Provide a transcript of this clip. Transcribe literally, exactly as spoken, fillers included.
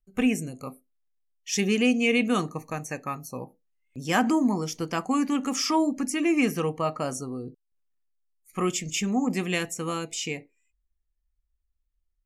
признаков. Шевеление ребенка, в конце концов. Я думала, что такое только в шоу по телевизору показывают. Впрочем, чему удивляться вообще?